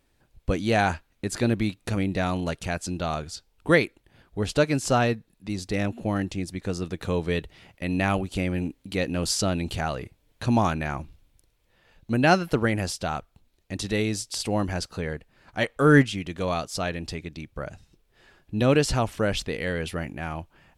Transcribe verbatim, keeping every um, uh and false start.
But yeah, it's going to be coming down like cats and dogs. Great. We're stuck inside these damn quarantines because of the COVID, and now we can't even get no sun in Cali. Come on now. But now that the rain has stopped and today's storm has cleared, I urge you to go outside and take a deep breath. Notice how fresh the air is right now